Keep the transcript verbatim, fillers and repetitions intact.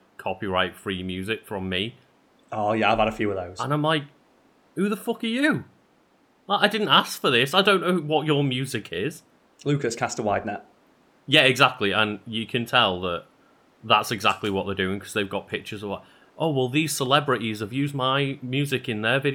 copyright-free music from me. Oh, yeah, I've had a few of those. And I'm like, who the fuck are you? I didn't ask for this. I don't know what your music is. Lucas, cast a wide net. Yeah, exactly. And you can tell that that's exactly what they're doing because they've got pictures of like, oh, well, these celebrities have used my music in their videos.